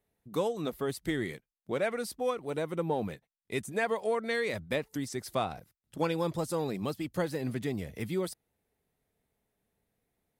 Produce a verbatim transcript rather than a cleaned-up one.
Goal in the first period. Whatever the sport, whatever the moment. It's never ordinary at Bet three sixty-five. twenty-one plus only. Must be present in Virginia. If you are...